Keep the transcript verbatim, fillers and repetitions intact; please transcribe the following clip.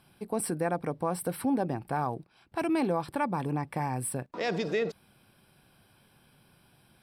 e considera a proposta fundamental para o melhor trabalho na casa. É evidente